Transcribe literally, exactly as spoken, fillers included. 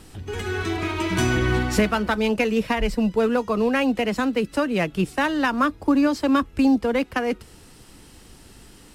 Sepan también que Líjar es un pueblo con una interesante historia, quizás la más curiosa y más pintoresca de